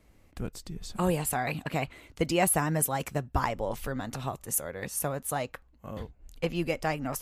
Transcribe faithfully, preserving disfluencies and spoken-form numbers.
What's D S M? Oh, yeah, sorry. Okay. The D S M is like the Bible for mental health disorders. So it's like, oh. if you get diagnosed